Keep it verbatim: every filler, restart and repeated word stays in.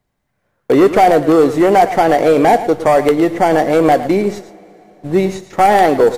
What you're trying to do is you're not trying to aim at the target, you're trying to aim at these, these triangles